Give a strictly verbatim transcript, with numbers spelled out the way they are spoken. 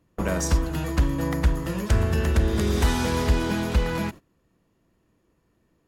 us.